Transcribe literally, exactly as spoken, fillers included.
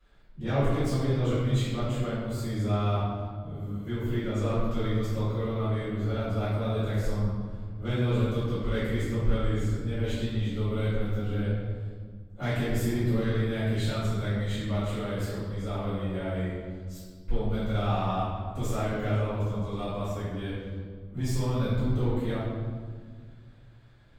Ja už keď som videl, že Michi Batshuayi musí za Wilfrieda Zaha, ktorý dostal koronavírus hrať v základe, tak som vedel, že toto pre Christopelis nevešti nič dobré, pretože aj keby si vytvorili nejaké šance, tak Michi Batshuayi je schopný zahodiť aj z pol metra a to sa aj ukázalo v tomto zápase, kde vyslovené tutovky a